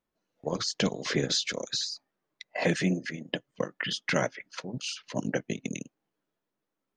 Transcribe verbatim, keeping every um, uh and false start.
Was the obvious choice, having wind worked its driving force from the beginning.